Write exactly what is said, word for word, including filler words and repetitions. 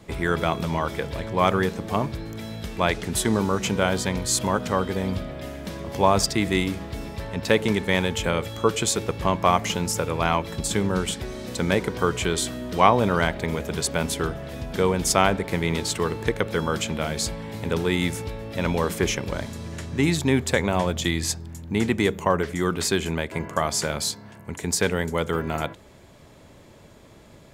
hear about in the market, like lottery at the pump, like consumer merchandising, smart targeting, Applause T V, and taking advantage of purchase at the pump options that allow consumers to make a purchase while interacting with the dispenser, go inside the convenience store to pick up their merchandise, and to leave in a more efficient way. These new technologies need to be a part of your decision-making process when considering whether or not